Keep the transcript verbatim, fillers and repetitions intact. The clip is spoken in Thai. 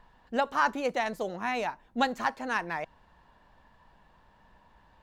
แล้วภาพที่อาจารย์ส่งให้อ่ะมันชัดขนาดไหน